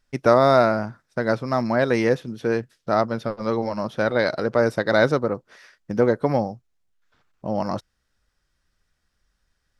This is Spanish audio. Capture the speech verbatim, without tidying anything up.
necesitaba sacarse una muela y eso, entonces estaba pensando como, no sé, regalarle para sacar a eso, pero siento que es como, como no